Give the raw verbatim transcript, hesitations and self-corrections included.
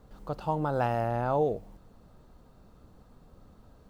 ก็ท่องมาแล้ว